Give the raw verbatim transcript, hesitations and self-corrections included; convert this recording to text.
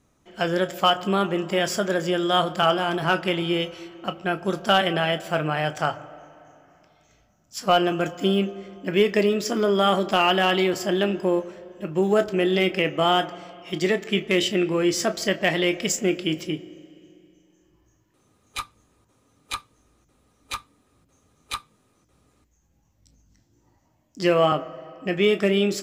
हज़रत फ़ातिमा बिनते असद रज़ी अल्लाह ताला अन्हा के लिए अपना कुर्ता इनायत फरमाया था। सवाल नंबर तीन, नबी करीम सल्लल्लाहु ताला अलैहि वसल्लम को नबूवत मिलने के बाद हिजरत की पेशन गोई सबसे पहले किसने की थी? जवाब, नबी करीम